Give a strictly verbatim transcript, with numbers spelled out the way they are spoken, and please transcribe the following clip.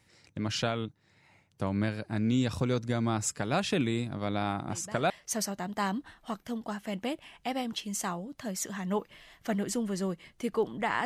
למשל, אתה אומר, אני יכול להיות גם ההשכלה שלי, אבל ההשכלה... sáu sáu tám tám hoặc thông qua fanpage ép em chín sáu Thời sự Hà Nội. Và nội dung vừa rồi thì cũng đã